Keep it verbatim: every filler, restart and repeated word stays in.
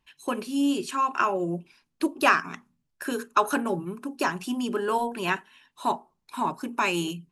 คนที่ชอบเอาทุกอย่างอะคือเอาขนมทุกอย่างที่มีบนโลกเนี้ยหอบหอบขึ้นไป